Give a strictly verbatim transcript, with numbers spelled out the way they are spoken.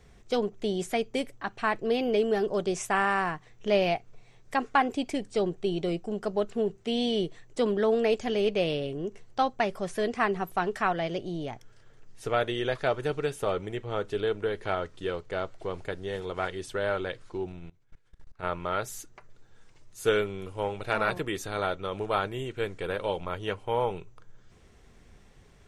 โจมตีใส่ตึกอพาร์ตเมนต์ในเมืองโอเดซาและกำปั้นที่ถูกโจมตีโดยกลุ่มกบฏฮูตี้จมลงในทะเลแดงต่อไปขอเชิญท่านรับฟังข่าวรายละเอียดสวัสดีและข่าวพระเจ้าพุทธสอนมื้อนี้พอจะเริ่มด้วยข่าวเกี่ยวกับความขัดแย้งระหว่างอิสราเอลและกลุ่มฮามาสซึ่งรองประธานาธิบดีสหรัฐเนาะเมื่อวานนี้เพิ่นก็ได้ออกมาเรียกร้อง